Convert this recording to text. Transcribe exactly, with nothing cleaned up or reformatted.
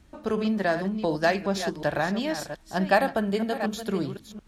provindrà d'un pou d'aigües subterrànies encara pendent de construir.